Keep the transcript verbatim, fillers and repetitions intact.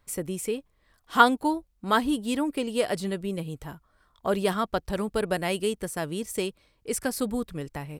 صدی سے ہانکو ماہی گیروں کے لیے اجنبی نہیں تھا اور یہاں پتھروں پر بنائی گئی تصاویر سے اس کا ثبوت ملتا ہے۔